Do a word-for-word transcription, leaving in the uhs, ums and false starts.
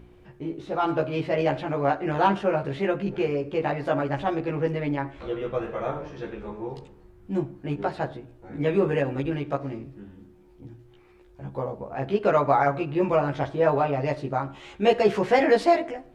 I se van toki serían sanogo, no dan solo a trasero aquí que que la vista maita sabe que no rende veña. Ya vio pa de parar, si se que congo. No, nei passaci. Ya vio vereu, ma io nei pa con ei. Aquí, però, aquí, qui un vol dansa, ja ho ha, ja, ja, si van. Me que hi fo fer el cercle.